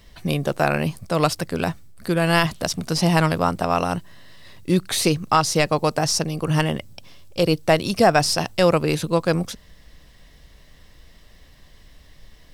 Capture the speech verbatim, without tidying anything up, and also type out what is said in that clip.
niin tuollaista niin, kyllä, kyllä nähtäisi, mutta sehän oli vaan tavallaan yksi asia koko tässä niin kuin hänen erittäin ikävässä Euroviisukokemuksessa.